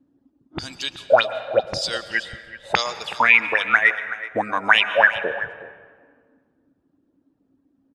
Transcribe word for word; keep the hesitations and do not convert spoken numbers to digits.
Hundreds of observers saw the flame that night when the rain went.